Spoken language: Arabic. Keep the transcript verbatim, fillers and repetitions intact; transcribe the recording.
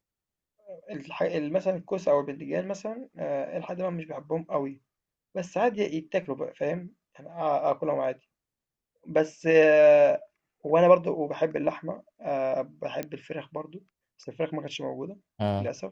الح... ال- مثلا الكوسة أو البتنجان مثلا، آه، إلى حد ما مش بحبهم قوي، بس عادي يتاكلوا بقى، فاهم؟ يعني آ- آكلهم عادي. بس آه، وأنا برضو وبحب اللحمة، آه، بحب الفراخ برضو، بس الفراخ ما كانتش موجودة اه. للأسف.